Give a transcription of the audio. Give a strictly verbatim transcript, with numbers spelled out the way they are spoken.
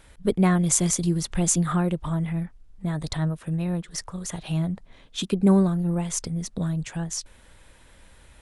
But now necessity was pressing hard upon her. Now the time of her marriage was close at hand. She could no longer rest in this blind trust.